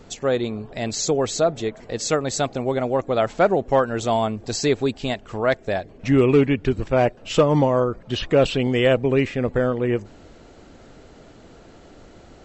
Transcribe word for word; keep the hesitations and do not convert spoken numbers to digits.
frustrating and sore subject. It's certainly something we're going to work with our federal partners on to see if we can't correct that. You alluded to the fact some are discussing the abolition, apparently, of